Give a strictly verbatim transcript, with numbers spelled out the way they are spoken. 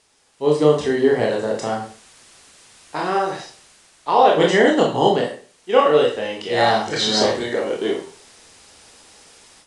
What was going through your head at that time? Uh, all I, when you're in the moment, you don't really think. Yeah, yeah it's just right. something you gotta do.